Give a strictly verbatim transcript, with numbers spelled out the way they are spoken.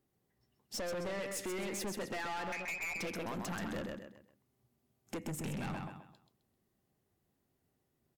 So their experience was that they would take a long time to get this email.